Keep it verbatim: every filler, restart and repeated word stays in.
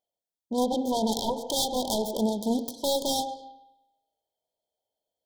Neben meiner Aufgabe als Energieträger